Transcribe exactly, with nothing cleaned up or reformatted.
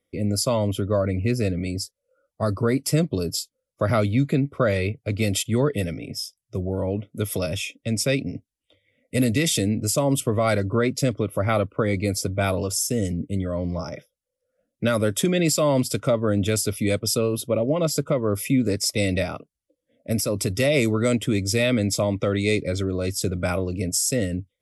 in the Psalms regarding his enemies are great templates for how you can pray against your enemies, the world, the flesh, and Satan. In addition, the Psalms provide a great template for how to pray against the battle of sin in your own life. Now, there are too many Psalms to cover in just a few episodes, but I want us to cover a few that stand out. And so today we're going to examine Psalm thirty-eight as it relates to the battle against sin